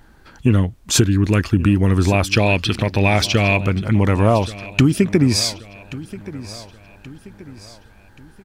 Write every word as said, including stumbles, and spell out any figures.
you know, City would likely be one of his last jobs, if not the last job, and, and whatever else. Do we think that he's... Do we think that he's... Do we think that he's...